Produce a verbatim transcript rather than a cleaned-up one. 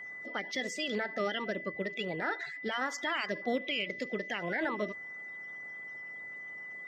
பச்சரிசி இல்லைனா துவரம் பருப்பு கொடுத்தீங்கன்னா லாஸ்ட்டாக அதை போட்டு எடுத்து கொடுத்தாங்கன்னா நம்ம